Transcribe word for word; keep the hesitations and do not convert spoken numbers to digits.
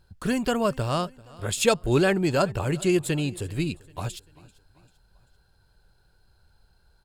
Ukraine తర్వాత Russia Poland మీద దాడి చేయొచ్చని చదివి ఆశ్చర్యపోయాను.